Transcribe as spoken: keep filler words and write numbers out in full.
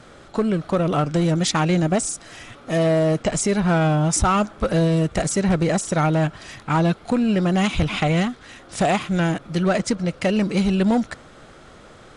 كل الكرة الأرضية مش علينا بس. آه تأثيرها صعب، آه تأثيرها بيأثر على على كل مناحي الحياة. فإحنا دلوقتي بنتكلم إيه اللي ممكن